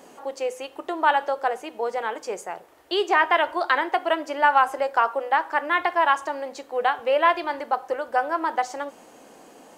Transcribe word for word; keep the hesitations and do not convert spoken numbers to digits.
చేసి కుటుంబాలతో కలిసి భోజనాలు చేశారు. ఈ జాతరకు అనంతపురం జిల్లా వాసులే కాకుండా కర్ణాటక రాష్ట్రం నుంచి కూడా వేలాది మంది భక్తులు గంగమ్మ దర్శనం